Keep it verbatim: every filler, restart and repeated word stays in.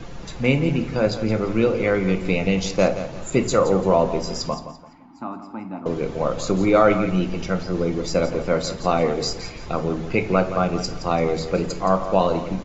Mainly because we have a real area of advantage that fits our overall business model. So I'll explain that a little bit more. So we are unique in terms of the way we're set up with our suppliers. Uh, we pick like-minded suppliers, but it's our quality people